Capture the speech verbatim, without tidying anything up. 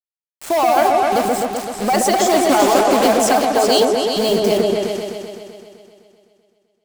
For the bisexual flower to be successfully mated.